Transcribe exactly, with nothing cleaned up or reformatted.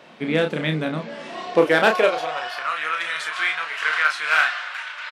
Tremenda, ¿no? Porque además creo que fue lo merece, ¿no? Yo lo dije en ese tuit, ¿no? Que creo que la ciudad